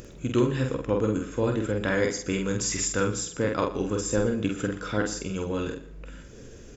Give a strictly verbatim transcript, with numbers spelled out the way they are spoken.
You don't have a problem with four different direct payment systems spread out over seven different cards in your wallet.